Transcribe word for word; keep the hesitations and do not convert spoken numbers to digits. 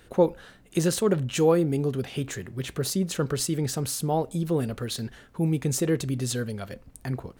quote, is a sort of joy mingled with hatred, which proceeds from perceiving some small evil in a person whom we consider to be deserving of it, end quote.